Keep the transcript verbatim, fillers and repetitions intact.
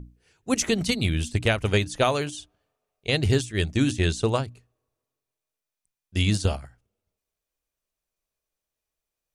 which continues to captivate scholars and history enthusiasts alike. These are